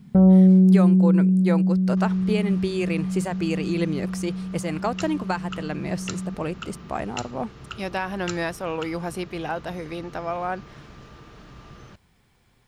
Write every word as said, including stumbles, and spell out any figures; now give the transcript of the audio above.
jonkun, jonkun tota, pienen piirin sisäpiiri-ilmiöksi ja sen kautta niin kuin vähätellä myös sitä poliittista painoarvoa. Ja tämähän on myös ollut Juha Sipilältä hyvin tavallaan